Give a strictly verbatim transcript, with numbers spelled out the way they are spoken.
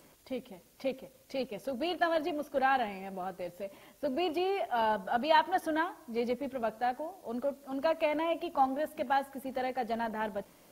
ठीक है, ठीक है, ठीक है। सुखबीर तंवर जी मुस्कुरा रहे हैं बहुत देर से। सुखबीर जी, अभी आपने सुना जेजेपी प्रवक्ता को, उनको उनका कहना है कि कांग्रेस के पास किसी तरह का जनाधार बच